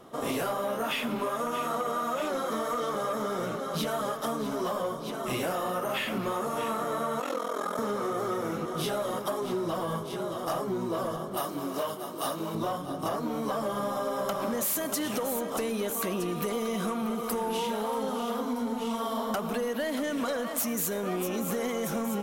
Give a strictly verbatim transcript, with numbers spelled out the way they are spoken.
या रहमान या अल्लाह या रहमान या अल्लाह अल्लाह अल्लाह अल्लाह अल्लाह। अपने सजदों पे यकीन दे हमको, अब्र रहमत सी ज़मीं दे हम